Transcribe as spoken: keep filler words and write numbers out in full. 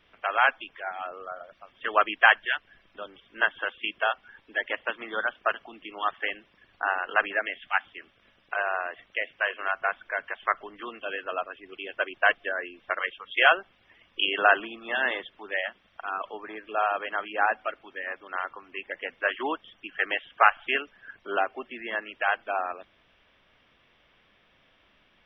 d'edat i que el, el seu habitatge doncs, necessita d'aquestes millores per continuar fent eh, la vida més fàcil. Eh, aquesta és una tasca que es fa conjunta des de les regidories d'habitatge i serveis socials i la línia és poder eh, obrir-la ben aviat per poder donar, com dic, aquests ajuts i fer més fàcil la quotidianitat de les